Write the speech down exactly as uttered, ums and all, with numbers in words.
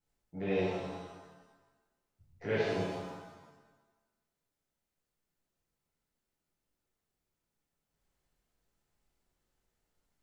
네. 그러시군요.